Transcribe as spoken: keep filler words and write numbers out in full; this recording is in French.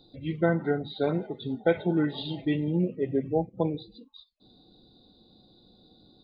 Dubin-Johnson est une pathologie bénigne et de bon pronostic.